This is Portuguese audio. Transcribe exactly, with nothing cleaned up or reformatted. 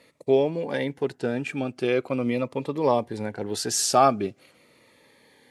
como é importante manter a economia na ponta do lápis, né, cara? Você sabe